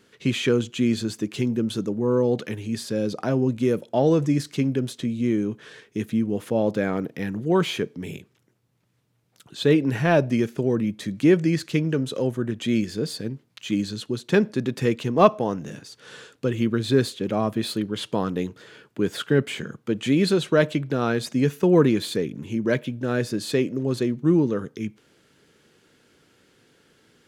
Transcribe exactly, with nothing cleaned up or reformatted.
He shows Jesus the kingdoms of the world, and he says, I will give all of these kingdoms to you if you will fall down and worship me. Satan had the authority to give these kingdoms over to Jesus, and Jesus was tempted to take him up on this, but he resisted, obviously responding with Scripture. But Jesus recognized the authority of Satan. He recognized that Satan was a ruler, a